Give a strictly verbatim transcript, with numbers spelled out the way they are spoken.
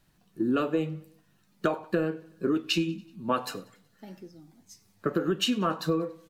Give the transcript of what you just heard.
loving Doctor Ruchi Mathur. Thank you so much. Doctor Ruchi Mathur